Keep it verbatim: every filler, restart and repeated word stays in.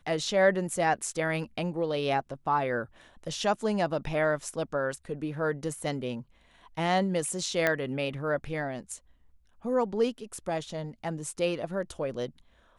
As Sheridan sat staring angrily at the fire, the shuffling of a pair of slippers could be heard descending, and Missus Sheridan made her appearance. Her oblique expression and the state of her toilet